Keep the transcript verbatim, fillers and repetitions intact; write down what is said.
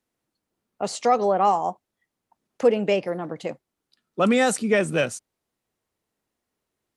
a struggle at all, putting Baker number two. Let me ask you guys this.